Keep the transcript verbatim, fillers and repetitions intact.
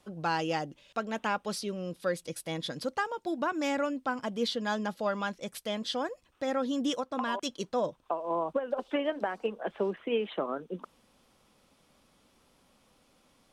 bayad pag natapos yung first extension. So tama po ba meron pang additional na four-month extension pero hindi automatic Oo. ito? Oo. Well, the Australian Banking Association